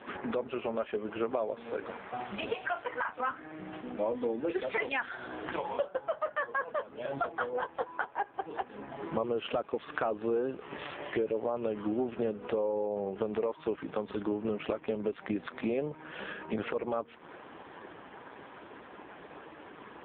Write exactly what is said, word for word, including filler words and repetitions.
Dobrze, że ona się wygrzebała z tego. Widzisz kostek masła? No, no, no. Życzenia. Mamy szlakowskazy skierowane głównie do wędrowców idących głównym szlakiem beskidzkim. Informacje